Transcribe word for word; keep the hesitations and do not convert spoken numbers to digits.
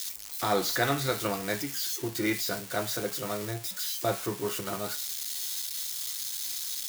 Els cànons electromagnètics utilitzen camps electromagnètics per proporcionar una